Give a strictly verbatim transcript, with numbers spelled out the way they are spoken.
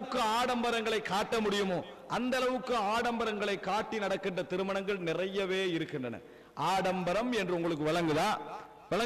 ஆடம்பரங்களை காட்ட முடியுமோ அந்த அளவுக்கு ஆடம்பரங்களை காட்டி நடக்கின்ற திருமணங்கள் நிறையவே இருக்கின்றன. ஆடம்பரம் என்று உங்களுக்கு வழங்குதா?